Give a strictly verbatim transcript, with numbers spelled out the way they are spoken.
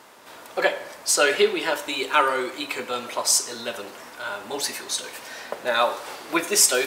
Okay, so here we have the Arrow EcoBurn Plus eleven uh, multi-fuel stove. Now, with this stove,